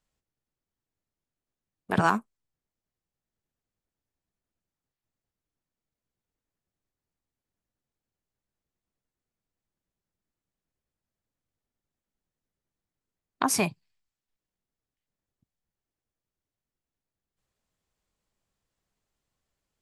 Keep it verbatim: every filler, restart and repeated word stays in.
¿verdad? Ah, sí.